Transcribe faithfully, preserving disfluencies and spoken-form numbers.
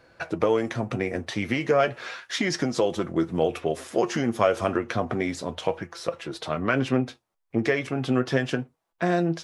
At the Boeing Company and T V Guide, she's consulted with multiple Fortune five hundred companies on topics such as time management, engagement and retention, and